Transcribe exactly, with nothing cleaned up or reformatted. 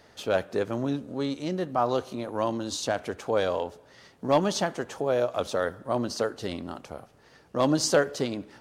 perspective. And we, we ended by looking at Romans chapter twelve. Romans chapter twelve, I'm sorry, Romans thirteen, not twelve. Romans thirteen